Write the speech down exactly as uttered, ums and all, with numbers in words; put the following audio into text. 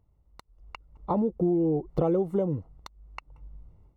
Amuku traleu flemu.